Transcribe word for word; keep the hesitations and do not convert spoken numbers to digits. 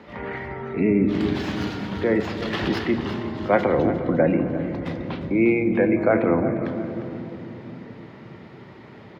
ये इसकी काट रहा हूँ डाली, ये डाली काट रहा हूँ।